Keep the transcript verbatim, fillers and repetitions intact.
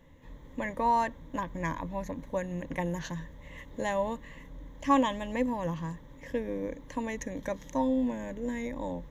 มันก็หนักหนาพอสมควรเหมือนกันนะคะแล้วเท่านั้นมันไม่พอเหรอคะคือทำไมถึงกับต้องมาไล่ออก